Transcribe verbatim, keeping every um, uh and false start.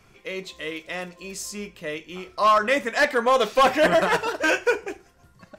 H A N E C K E R. Nathan Ecker, motherfucker!